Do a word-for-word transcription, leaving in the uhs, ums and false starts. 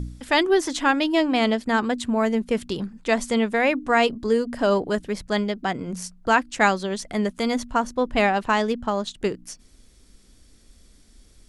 The friend was a charming young man of not much more than fifty, dressed in a very bright blue coat with resplendent buttons, black trousers, and the thinnest possible pair of highly polished boots.